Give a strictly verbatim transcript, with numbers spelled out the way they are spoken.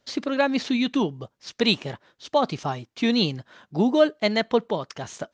sui programmi su YouTube, Spreaker, Spotify, TuneIn, Google e Apple Podcast.